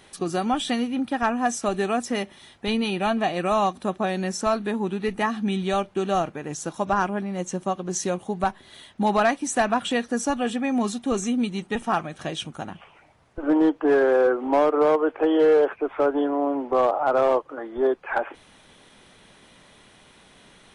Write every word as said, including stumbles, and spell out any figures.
ما شنیدیم که قرار هست صادرات بین ایران و عراق تا پایان سال به حدود ده میلیارد دلار برسه. خب به هر حال این اتفاق بسیار خوب و مبارکی است. در بخش اقتصاد راجع به این موضوع توضیح میدید، بفرمایید، خواهش میکنم. ببینید ما رابطه اقتصادیمون با عراق یه تصمیم